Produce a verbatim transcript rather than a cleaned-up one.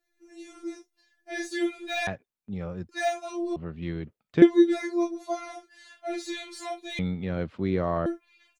You know, it's overviewed. You know, if we are